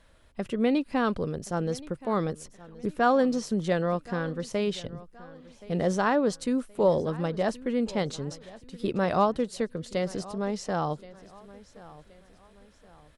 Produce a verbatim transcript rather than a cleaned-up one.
After many compliments on this performance, we fell into some general conversation, and as I was too full of my desperate intentions to keep my altered circumstances to myself,